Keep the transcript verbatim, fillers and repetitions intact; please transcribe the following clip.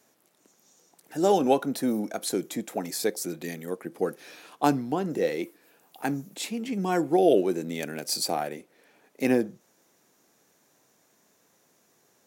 Hello and welcome to episode two twenty-six of the Dan York Report. On Monday, I'm changing my role within the Internet Society. In a